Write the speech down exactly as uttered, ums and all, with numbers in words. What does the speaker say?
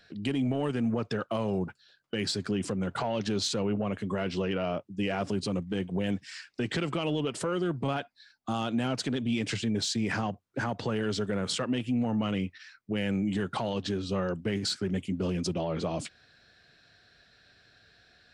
getting more than what they're owed, basically, from their colleges. So we want to congratulate uh, the athletes on a big win. They could have gone a little bit further, but uh, now it's going to be interesting to see how how players are going to start making more money when your colleges are basically making billions of dollars off